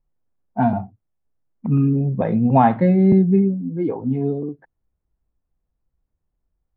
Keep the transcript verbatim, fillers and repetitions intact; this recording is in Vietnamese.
À, ừm, vậy ngoài cái ví ví dụ như